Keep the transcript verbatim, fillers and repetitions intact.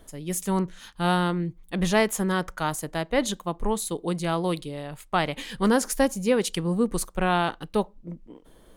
Если он э, обижается на отказ, это опять же к вопросу о диалоге в паре. У нас, кстати, девочки, был выпуск про то,